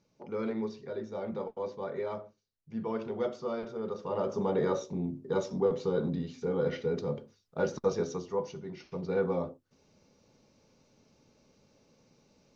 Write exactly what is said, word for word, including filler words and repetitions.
Learning, muss ich ehrlich sagen, daraus war eher, wie baue ich eine Webseite? Das waren halt so meine ersten, ersten Webseiten, die ich selber erstellt habe, als dass jetzt das Dropshipping schon selber